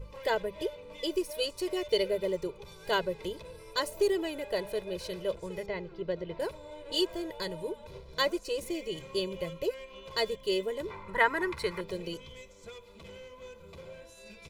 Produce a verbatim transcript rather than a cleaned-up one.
కాబట్టి ఇది స్వేచ్ఛగా తిరగగలదు కాబట్టి అస్థిరమైన కన్ఫర్మేషన్లో ఉండటానికి బదులుగా ఈథేన్ అణువు అది చేసేది ఏమిటంటే అది కేవలం భ్రమణం చెందుతుంది.